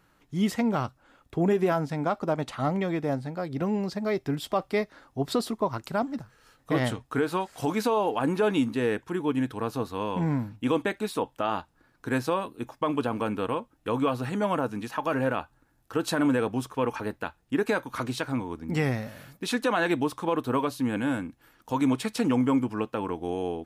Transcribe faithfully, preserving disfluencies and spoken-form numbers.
이 생각, 돈에 대한 생각, 그다음에 장악력에 대한 생각, 이런 생각이 들 수밖에 없었을 것 같긴 합니다. 그렇죠. 네. 그래서 거기서 완전히 이제 프리고진이 돌아서서 음. 이건 뺏길 수 없다. 그래서 국방부 장관더러 여기 와서 해명을 하든지 사과를 해라. 그렇지 않으면 내가 모스크바로 가겠다. 이렇게 갖고 가기 시작한 거거든요. 예. 근데 실제 만약에 모스크바로 들어갔으면은 거기 뭐 체첸 용병도 불렀다 그러고